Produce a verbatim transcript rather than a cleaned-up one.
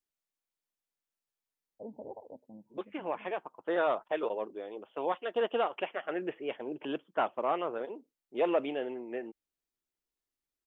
انت ايه رايك يعني في بصي هو حاجه ثقافيه حلوه برضو يعني، بس هو احنا كده كده اصل احنا هنلبس ايه؟ هنلبس اللبس بتاع الفراعنه زمان، يلا بينا ن... ن...